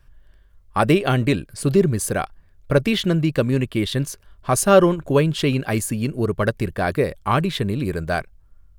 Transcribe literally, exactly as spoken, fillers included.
அதே ஆண்டில், சுதிர் மிஸ்ரா, பிரதிஷ் நந்தி கம்யூனிகேஷன்ஸ், ஹஸாரோன் குவைஷெய்ன் ஐசியின் ஒரு படத்திற்காக ஆடிஷனில் இருந்தார்.